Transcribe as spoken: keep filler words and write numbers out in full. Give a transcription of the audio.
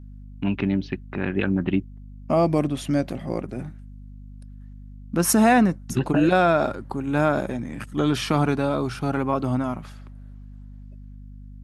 ممكن يمسك ريال مدريد. اه برضو سمعت الحوار ده، بس هانت بس هي- كلها كلها يعني خلال الشهر ده او الشهر اللي بعده هنعرف.